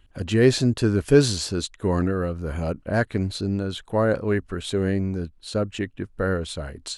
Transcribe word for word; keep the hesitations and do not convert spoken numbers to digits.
Adjacent to the physicist corner of the hut, Atkinson is quietly pursuing the subject of parasites.